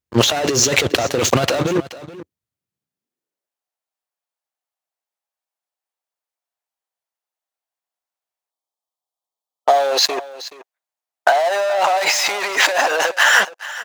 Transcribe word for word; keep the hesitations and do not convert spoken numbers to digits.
المساعد الذكي بتاع تليفونات ابل. اه يا سيدي. ايوه هاي سيري فعلا.